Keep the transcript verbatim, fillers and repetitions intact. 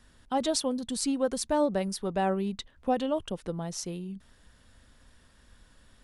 I just wanted to see where the Spellbanks were buried, quite a lot of them, I see.